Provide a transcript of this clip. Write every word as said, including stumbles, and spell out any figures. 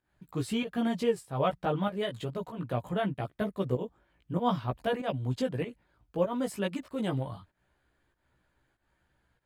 ᱠᱩᱥᱤ ᱟᱠᱟᱱᱟ ᱡᱮ ᱥᱟᱣᱟᱨ ᱛᱟᱞᱢᱟ ᱨᱮᱭᱟᱜ ᱡᱚᱛᱚᱠᱷᱚᱱ ᱜᱟᱹᱠᱷᱩᱲᱟᱱ ᱰᱟᱠᱛᱟᱨ ᱠᱚᱫᱚ ᱱᱚᱶᱟ ᱦᱟᱯᱛᱟ ᱨᱮᱭᱟᱜ ᱢᱩᱪᱟᱹᱫ ᱨᱮ ᱯᱚᱨᱟᱢᱮᱥ ᱞᱟᱹᱜᱤᱫ ᱠᱚ ᱧᱟᱢᱚᱜᱼᱟ ᱾